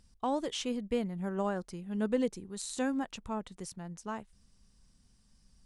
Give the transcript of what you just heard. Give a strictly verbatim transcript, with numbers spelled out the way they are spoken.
All that she had been in her loyalty, her nobility, was so much a part of this man's life.